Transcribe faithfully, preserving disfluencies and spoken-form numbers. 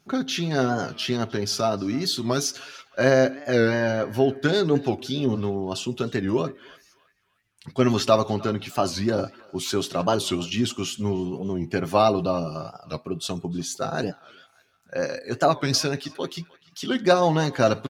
Nunca tinha, tinha pensado isso, mas é, é, voltando um pouquinho no assunto anterior, quando você estava contando que fazia os seus trabalhos, os seus discos no, no intervalo da, da produção publicitária, é, eu estava pensando aqui, pô, que, que legal, né, cara?